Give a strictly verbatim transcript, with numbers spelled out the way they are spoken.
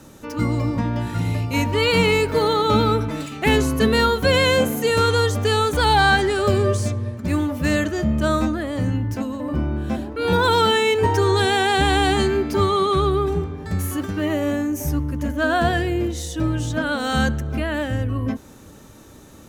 E digo, este meu vício dos teus olhos, de um verde tão lento, muito lento. Se penso que te deixo, já te quero.